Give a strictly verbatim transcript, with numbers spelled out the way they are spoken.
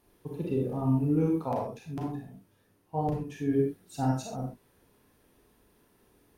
Located on Lookout Mountain, home to such a